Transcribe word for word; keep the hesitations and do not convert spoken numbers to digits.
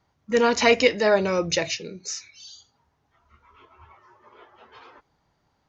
Then I take it there are no objections.